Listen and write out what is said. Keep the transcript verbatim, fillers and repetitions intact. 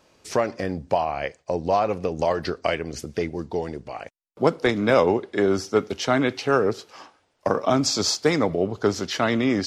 front and buy a lot of the larger items that they were going to buy. What they know is that the China tariffs are unsustainable because the Chinese